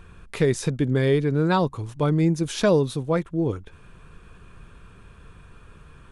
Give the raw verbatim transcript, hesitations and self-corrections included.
case had been made in an alcove by means of shelves of white wood.